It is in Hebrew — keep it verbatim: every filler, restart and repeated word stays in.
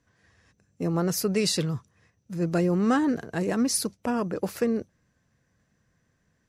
היומן הסודי שלו. וביומן היה מסופר באופן